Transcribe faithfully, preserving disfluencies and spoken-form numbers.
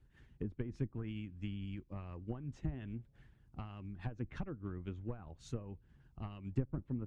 It's basically the uh, one ten um, has a cutter groove as well. So um, different from the